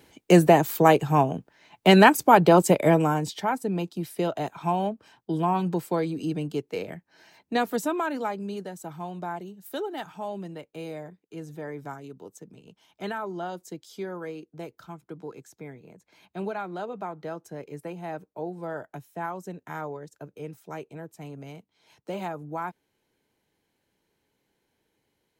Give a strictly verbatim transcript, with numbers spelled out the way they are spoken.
is that flight home. And that's why Delta Airlines tries to make you feel at home long before you even get there. Now, for somebody like me that's a homebody, feeling at home in the air is very valuable to me. And I love to curate that comfortable experience. And what I love about Delta is they have over a thousand hours of in-flight entertainment. They have Wi-Fi